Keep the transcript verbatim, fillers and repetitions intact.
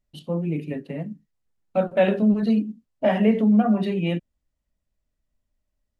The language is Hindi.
इसको भी लिख लेते हैं। पर पहले तुम मुझे पहले तुम ना मुझे ये